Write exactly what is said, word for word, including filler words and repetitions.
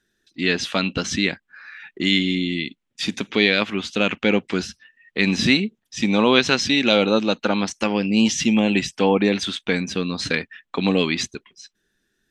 y es fantasía. Y sí te puede llegar a frustrar, pero pues en sí, si no lo ves así, la verdad la trama está buenísima, la historia, el suspenso, no sé, ¿cómo lo viste, pues?